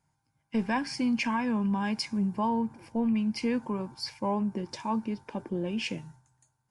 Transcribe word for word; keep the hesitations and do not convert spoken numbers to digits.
A vaccine trial might involve forming two groups from the target population.